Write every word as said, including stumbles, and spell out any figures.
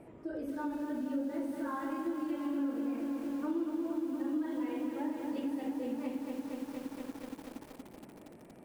तो इसका मतलब ये होता है सारे जो इलेक्ट्रॉन होते हैं हम उनको नंबर लाइन पर लिख सकते हैं।